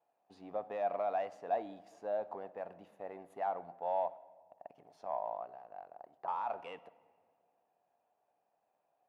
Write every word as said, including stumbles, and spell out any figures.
per la S e la X, come per differenziare un po', eh, che ne so, la, la, la, il target.